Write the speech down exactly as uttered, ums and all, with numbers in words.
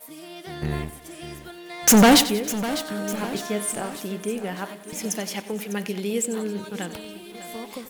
Zum Beispiel, zum Beispiel habe ich jetzt auch die Idee gehabt, beziehungsweise ich habe irgendwie mal gelesen oder